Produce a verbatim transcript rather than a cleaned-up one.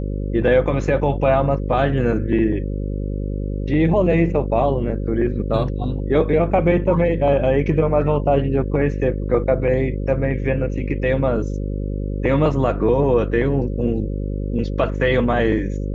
E daí eu comecei a acompanhar umas páginas de, de rolê em São Paulo, né? Turismo e tal. Uhum. E eu, eu acabei também, é- aí que deu mais vontade de eu conhecer, porque eu acabei também vendo assim que tem umas, tem umas lagoas, tem um, um- uns passeios mais